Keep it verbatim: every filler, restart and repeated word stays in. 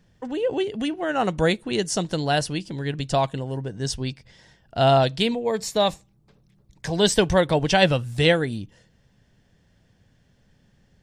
We, we we weren't on a break. We had something last week, and we're going to be talking a little bit this week. Uh, Game Awards stuff, Callisto Protocol, which I have a very